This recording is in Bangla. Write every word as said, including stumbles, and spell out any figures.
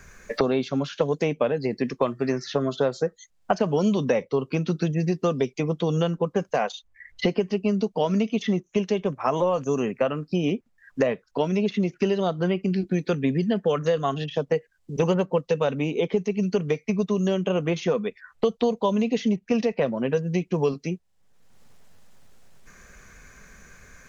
তোর এই সমস্যাটা হতেই পারে, যেহেতু একটু কনফিডেন্স সমস্যা আছে। আচ্ছা বন্ধু দেখ, তোর কিন্তু তুই যদি তোর ব্যক্তিগত উন্নয়ন করতে চাস, সেক্ষেত্রে কিন্তু কমিউনিকেশন স্কিলটা একটু ভালো হওয়া জরুরি। কারণ কি, দেখ কমিউনিকেশন স্কিলের মাধ্যমে কিন্তু তুই তোর বিভিন্ন পর্যায়ের মানুষের সাথে যোগাযোগ করতে পারবি, এক্ষেত্রে কিন্তু তোর ব্যক্তিগত উন্নয়নটা বেশি হবে। তো তোর কমিউনিকেশন স্কিলটা কেমন, এটা যদি একটু বলতি।